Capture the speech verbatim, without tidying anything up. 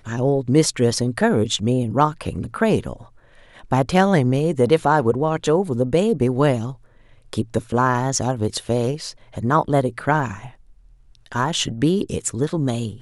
My old mistress encouraged me in rocking the cradle by telling me that if I would watch over the baby well, keep the flies out of its face, and not let it cry, I should be its little maid.